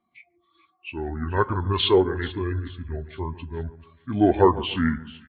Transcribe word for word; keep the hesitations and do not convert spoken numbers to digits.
So you're not going to miss out anything if you don't turn to them. It's a little hard to see